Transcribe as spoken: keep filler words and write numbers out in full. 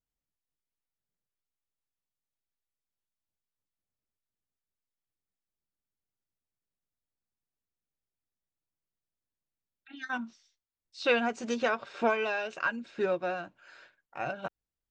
Ja, schön, hat sie dich auch voll als Anführer.